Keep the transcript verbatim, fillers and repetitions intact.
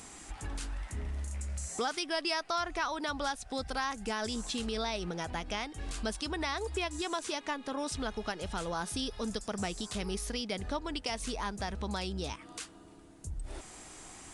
Pelatih Gladiator K U enam belas Putra Galih Cimilai mengatakan, meski menang, pihaknya masih akan terus melakukan evaluasi untuk perbaiki chemistry dan komunikasi antar pemainnya.